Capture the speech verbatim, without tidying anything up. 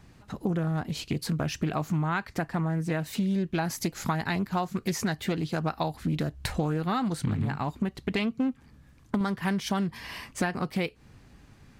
Oder ich gehe zum Beispiel auf den Markt, da kann man sehr viel plastikfrei einkaufen, ist natürlich aber auch wieder teurer, muss man mhm. ja auch mit bedenken. Und man kann schon sagen, okay,